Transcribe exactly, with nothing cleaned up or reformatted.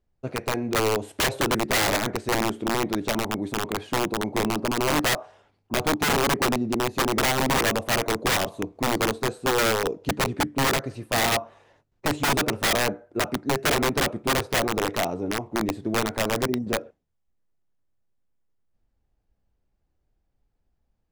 che tendo spesso ad evitare, anche se è un strumento, diciamo, con cui sono cresciuto, con cui ho molta manualità, ma tutti i lavori, quelli di dimensioni grandi, li vado a fare col quarzo, quindi con lo stesso tipo di pittura che si fa, che si usa per fare la, letteralmente la pittura esterna delle case, no? Quindi se tu vuoi una casa grigia,